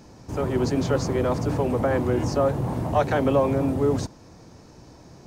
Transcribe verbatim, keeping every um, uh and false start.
Thought he was interesting enough to form a band with, so I came along and we all